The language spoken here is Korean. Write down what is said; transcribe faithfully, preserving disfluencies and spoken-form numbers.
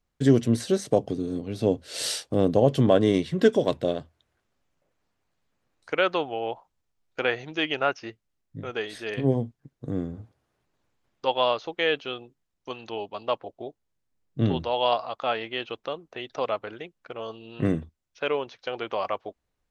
그리고 좀 스트레스 받거든. 그래서 어, 너가 좀 많이 힘들 것 같다. 그래도 뭐, 그래, 힘들긴 하지. 음. 근데 이제 뭐, 음, 너가 소개해준 분도 만나보고, 또 음, 너가 아까 얘기해줬던 데이터 라벨링? 그런 음, 새로운 직장들도 알아보고,